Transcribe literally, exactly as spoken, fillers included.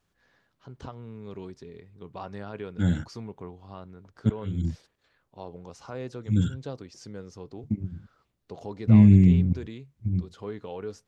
한탕으로 이제 이걸 만회하려는 네. 목숨을 걸고 하는 그런 음, 아, 뭔가 사회적인 네. 풍자도 있으면서도 음, 또 거기에 나오는 음, 게임들이 또 음, 저희가 어렸을